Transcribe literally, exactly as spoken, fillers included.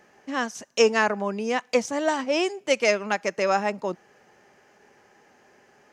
en armonía, esa es la gente que, con la que te vas a encontrar.